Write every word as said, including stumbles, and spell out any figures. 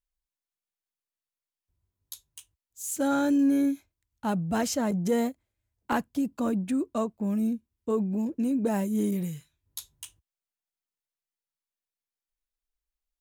sanni abacha jẹ́ akíkanjú ọkùnrin ogun nígbà ayé rẹ̀